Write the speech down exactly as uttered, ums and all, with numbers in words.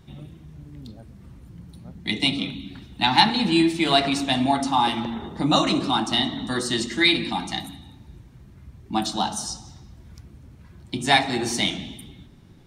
Great, thank you. Now, how many of you feel like you spend more time promoting content versus creating content? Much less. Exactly the same.